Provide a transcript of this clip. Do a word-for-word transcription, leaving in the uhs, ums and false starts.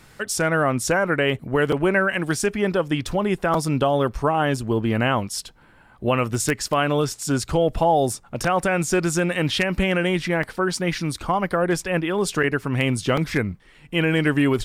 Arts Center on Saturday, where the winner and recipient of the twenty thousand dollars prize will be announced. One of the six finalists is Cole Pauls, a Tahltan citizen and Champaign-Anajiac First Nations comic artist and illustrator from Haines Junction. In an interview with